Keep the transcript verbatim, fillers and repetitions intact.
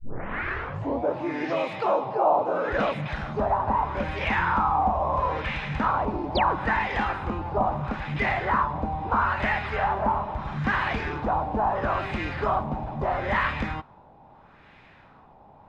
For the heroes go glorious, when I'm at the field. Ahí ya se los hijos de la madre tierra. Ahí ya se los hijos de la